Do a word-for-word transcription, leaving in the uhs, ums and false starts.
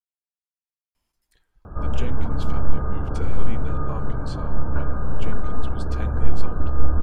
The Jenkins family moved to Helena, Arkansas when Jenkins was ten years old.